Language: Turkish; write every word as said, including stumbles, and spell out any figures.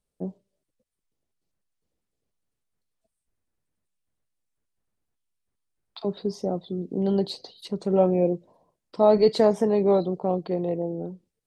Ofis yaptım. İnan hiç, hiç hatırlamıyorum. Ta geçen sene gördüm kanka önerilerini.